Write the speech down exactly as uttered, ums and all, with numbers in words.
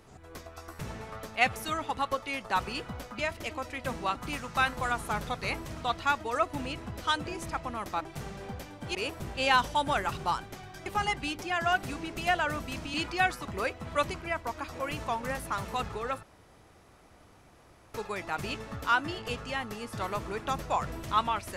এপছুৰ সভাপতিৰ দাবী D F একত্ৰিত হোৱাক্তি ৰূপায়ণ কৰা স্বাৰ্থতে তথা বড়ভূমিত শান্তি স্থাপনৰ বাবে এয়া সময় আহ্বান ইফালে বি টি আৰত ইউ পি পি এল আৰু বি পি টি আৰ চুক লৈ প্ৰতিক্ৰিয়া প্ৰকাশ কৰি কংগ্ৰেছ সাংসদ গৌৰৱ গগৈৰ দাবী আমি এতিয়া নিজ দলক লৈ তৎপৰ আমাৰ